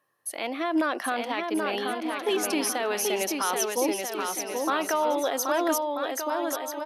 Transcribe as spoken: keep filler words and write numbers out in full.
and have not contacted me, please do so as soon as possible. My goal, as well as as well as